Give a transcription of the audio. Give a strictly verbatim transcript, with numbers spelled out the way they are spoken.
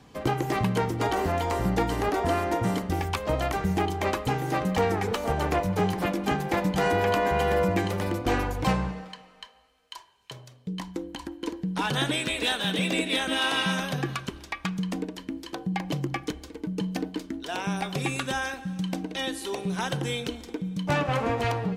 La vida es un jardín